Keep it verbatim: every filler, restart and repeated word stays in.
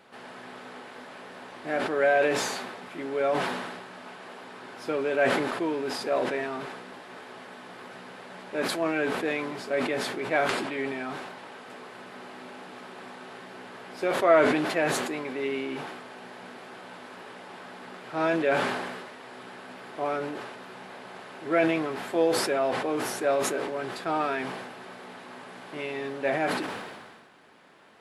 apparatus, if you will, so that I can cool the cell down. That's one of the things I guess we have to do now. So far I've been testing the Honda on running on full cell, both cells at one time, and I have to